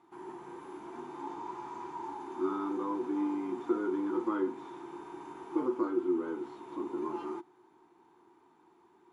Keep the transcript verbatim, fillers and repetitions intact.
And I'll be turning at about, about a thousand revs, something like that.